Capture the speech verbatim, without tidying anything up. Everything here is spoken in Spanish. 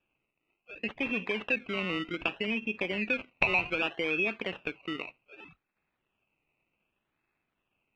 Este supuesto tiene implicaciones diferentes a las de la teoría prospectiva.